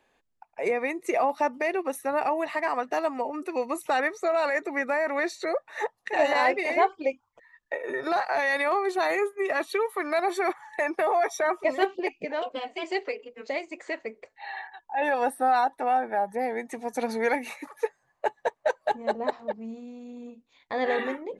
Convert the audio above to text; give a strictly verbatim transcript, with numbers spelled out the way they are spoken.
يا بنتي اه خد باله، بس انا اول حاجه عملتها لما قمت ببص عليه بسرعه لقيته بيداير وشه. يعني ايه؟ كسفلك. لا يعني هو مش عايزني اشوف ان انا شوف ان هو شافني. كسفلك كده، يكسفك، مش عايز يكسفك. ايوه بس انا قعدت بقى بعدها يا بنتي فتره طويله جدا. يا لهوي. انا لو منك